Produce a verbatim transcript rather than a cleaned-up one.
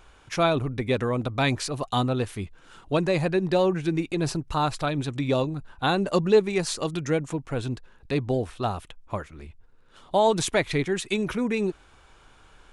childhood together on the banks of Anna Liffey, when they had indulged in the innocent pastimes of the young, and, oblivious of the dreadful present, they both laughed heartily. All the spectators, including